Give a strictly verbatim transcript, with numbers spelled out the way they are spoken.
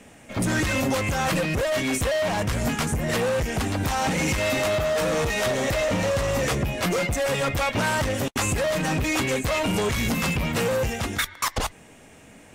To you, what I can pray, you say I do. Go tell your papa, say I be the phone for you.